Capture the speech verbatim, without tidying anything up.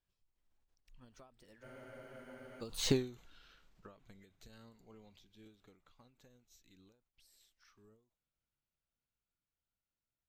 I'm gonna drop it. Go to dropping it down. What you want to do is go to contents, ellipse, stroke.